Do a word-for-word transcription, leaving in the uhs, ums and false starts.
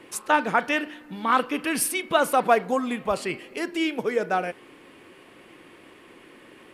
রাস্তাঘাটের মার্কেটের সিপা চাপায় গল্লির পাশে এতিম হইয়া দাঁড়ায়।